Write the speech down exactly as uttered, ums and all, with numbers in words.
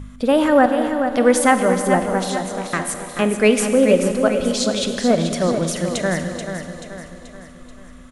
Today, however, there were several who had questions to ask, and Grace waited with what patience she could until it was her turn.